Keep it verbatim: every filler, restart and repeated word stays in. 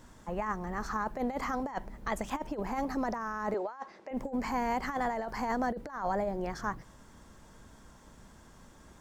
หลายอย่างนะคะเป็นได้ทั้งแบบอาจจะแค่ผิวแห้งธรรมดาหรือว่าเป็นภูมิแพ้ทานอะไรแล้วแพ้มาหรือเปล่าอะไรอย่างเงี้ยค่ะ